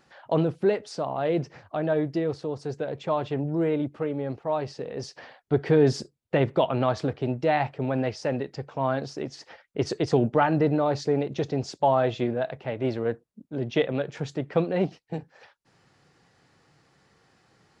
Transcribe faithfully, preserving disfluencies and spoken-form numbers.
On the flip side, I know deal sources that are charging really premium prices because they've got a nice looking deck, and when they send it to clients, it's it's it's all branded nicely, and it just inspires you that, okay, these are a legitimate, trusted company.